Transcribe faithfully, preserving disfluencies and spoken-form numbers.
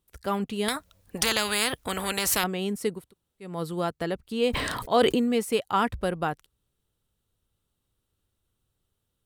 काउंटियाँ Delaware. उन्होंने सामीन से गुफ्तगू के मौज़ूआत तलब किए और इनमें से आठ पर बात की।